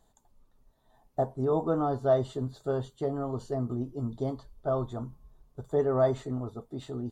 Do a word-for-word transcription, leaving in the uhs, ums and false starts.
At the organisation's first General Assembly in Ghent, Belgium, the federation was officially